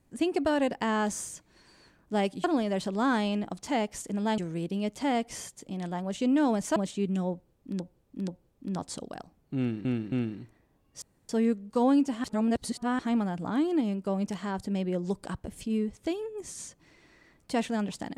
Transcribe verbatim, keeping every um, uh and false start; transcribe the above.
Think about it as like suddenly there's a line of text in a language. You're reading a text in a language you know and some language you know, no, no, not so well. Mm, mm, mm. So you're going to have to spend time on that line, and you're going to have to maybe look up a few things to actually understand it.